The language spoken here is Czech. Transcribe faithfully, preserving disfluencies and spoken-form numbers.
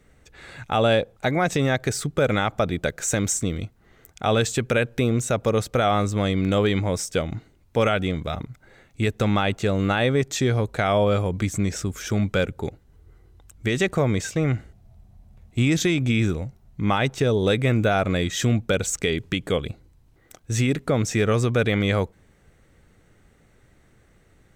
Ale ak máte nejaké super nápady, tak sem s nimi. Ale ešte predtým sa porozprávam s mojím novým hosťom. Poradím vám. Je to majiteľ najväčšieho kávového biznisu v Šumperku. Viete, koho myslím? Jiří Giesl, majiteľ legendárnej šumperskej Piccoli. S Jirkom si rozoberiem jeho